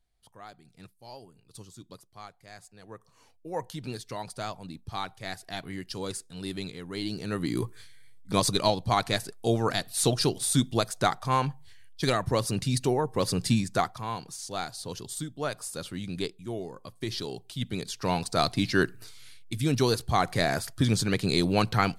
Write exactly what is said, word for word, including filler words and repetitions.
subscribing and following the Social Suplex Podcast Network, or keeping it strong style on the podcast app of your choice and leaving a rating and review. You can also get all the podcasts over at social suplex dot com. Check out our Pro Wrestling Tees store, pro wrestling tees dot com slash social suplex. That's where you can get your official Keeping It Strong style t-shirt. If you enjoy this podcast, please consider making a one-time